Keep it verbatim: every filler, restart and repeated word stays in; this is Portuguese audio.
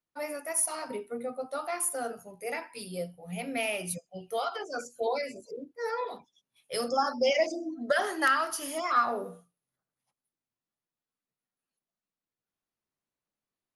talvez até sobre, porque o que eu estou gastando com terapia, com remédio, com todas as coisas, então, eu estou à beira de um burnout real.